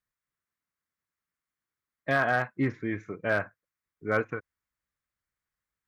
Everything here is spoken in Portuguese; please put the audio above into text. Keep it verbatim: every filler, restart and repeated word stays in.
É, é, isso, isso, é. Agora você...